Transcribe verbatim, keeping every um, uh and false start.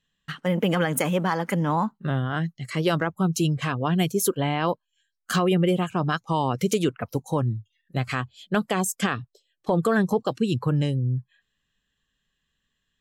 เพราะฉะนั้นเป็นกำลังใจให้บาสแล้วกันเนาะนะคะยอมรับความจริงค่ะว่าในที่สุดแล้วเขายังไม่ได้รักเรามากพอที่จะหยุดกับทุกคนนะคะน้องกัสค่ะผมกำลังคบกับผู้หญิงคนหนึ่ง